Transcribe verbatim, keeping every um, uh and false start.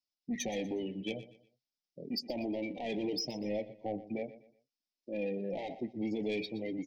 üç ay boyunca. İstanbul'dan ayrılırsam eğer komple, eee, artık Rize'de yaşamayı